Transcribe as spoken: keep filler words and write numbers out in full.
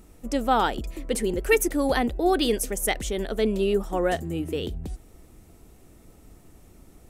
divide between the critical and audience reception of a new horror movie.